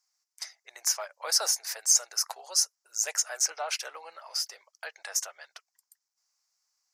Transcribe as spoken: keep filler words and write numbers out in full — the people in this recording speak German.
In den zwei äußersten Fenstern des Chores sechs Einzeldarstellungen aus dem Alten Testament.